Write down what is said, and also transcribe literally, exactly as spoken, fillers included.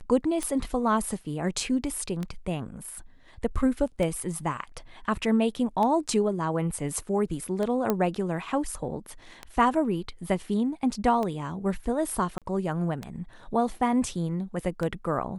Goodness and philosophy are two distinct things. The proof of this is that, after making all due allowances for these little irregular households, Favourite, Zéphine, and Dahlia were philosophical young women, while Fantine was a good girl.